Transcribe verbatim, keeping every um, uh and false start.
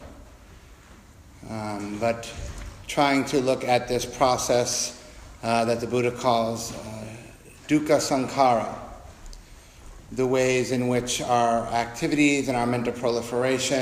Um, but trying to look at this process uh, that the Buddha calls uh, dukkha sankhara, the ways in which our activities and our mental proliferation